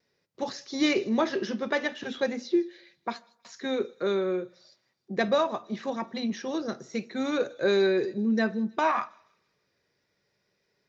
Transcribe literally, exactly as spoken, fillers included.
Pour ce qui est, moi, je ne peux pas dire que je sois déçue parce que, euh, d'abord, il faut rappeler une chose, c'est que euh, nous n'avons pas